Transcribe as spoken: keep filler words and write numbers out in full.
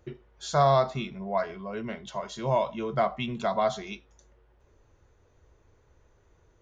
沙田圍呂明才小學要搭邊架巴士